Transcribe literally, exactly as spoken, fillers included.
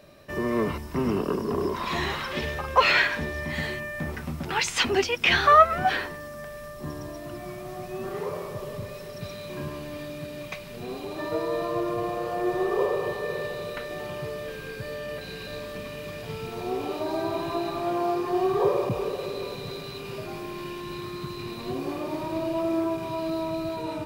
Oh. Oh, somebody come.